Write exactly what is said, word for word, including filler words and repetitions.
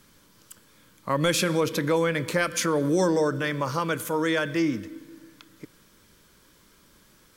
Our mission was to go in and capture a warlord named Muhammad Farid Aidid.